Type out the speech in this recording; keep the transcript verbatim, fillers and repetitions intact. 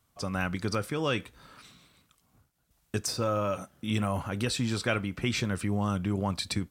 on that, because I feel like it's, uh, you know, I guess you just got to be patient if you want to do one to two